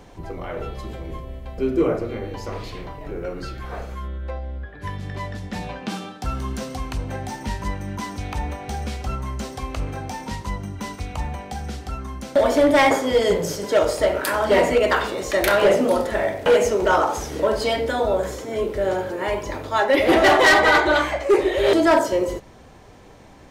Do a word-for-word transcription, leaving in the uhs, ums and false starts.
你这么爱我，祝福你。就是对我来说，可能有点伤心嘛，对，对不起。我现在是十九岁嘛，然后现在是一个大学生，然后也是模特儿，也是舞蹈老师。我觉得我是一个很爱讲话的人，睡觉前